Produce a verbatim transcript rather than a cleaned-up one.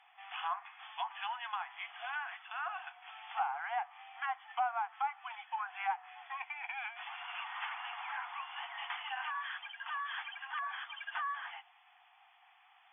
Tom, I'm telling you, mate, it hurt, it hurt. Far out. Matt's blow our fate when he finds out.